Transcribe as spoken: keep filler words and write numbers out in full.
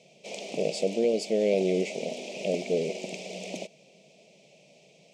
Yeah, Sabril is very unusual, I agree.